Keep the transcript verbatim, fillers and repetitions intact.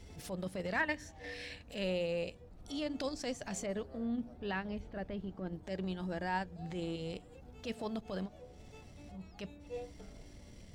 fondos federales, eh, y entonces hacer un plan estratégico en términos, ¿verdad?, de qué fondos podemos, qué